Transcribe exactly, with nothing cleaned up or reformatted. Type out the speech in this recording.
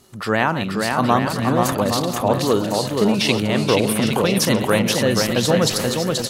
Drownings amongst Northwest toddlers. Tanisha Gambrell from the Queensland branch says has almost has almost